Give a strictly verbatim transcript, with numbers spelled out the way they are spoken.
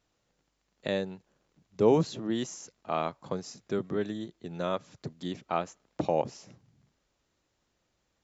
and those risks are considerably enough to give us pause